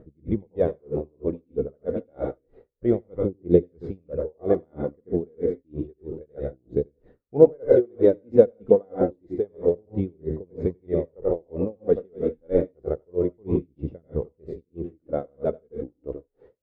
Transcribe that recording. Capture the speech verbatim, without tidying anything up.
di primo piano del mondo politico della capitale, primo fra tutti l'ex sindaco Alemanno, che pure respinge tutte le accuse. Un'operazione che ha disarticolato un sistema produttivo che, come sentiremo tra poco, non faceva differenza tra colori politici, tanto che si infiltrava dappertutto.